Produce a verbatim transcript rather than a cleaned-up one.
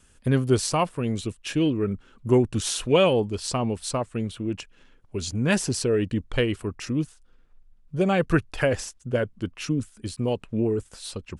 And if the sufferings of children go to swell the sum of sufferings which was necessary to pay for truth, then I protest that the truth is not worth such a